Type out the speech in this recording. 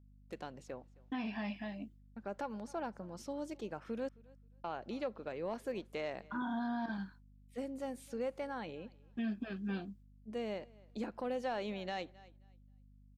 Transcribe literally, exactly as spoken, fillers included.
ってたんですよ。はいはいはい。だから多分おそらくもう掃除機が古さ威力が弱すぎてあ全然吸えてない、うんうんうん、でいやこれじゃあ意味ないっ